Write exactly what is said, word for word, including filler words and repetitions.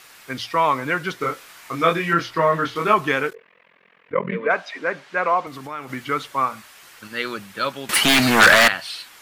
and strong, and they're just a, another year stronger, so they'll get it. They'll be that that that offensive line will be just fine. And they would double team your ass.